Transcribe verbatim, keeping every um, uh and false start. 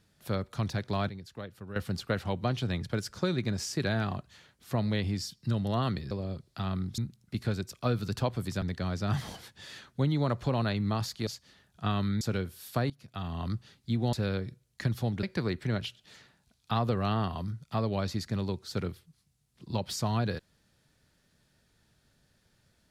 for contact lighting, it's great for reference, great for a whole bunch of things, but it's clearly going to sit out from where his normal arm is um, because it's over the top of his other guy's arm. When you want to put on a muscular um, sort of fake arm, you want to conform to effectively pretty much other arm, otherwise he's going to look sort of lopsided.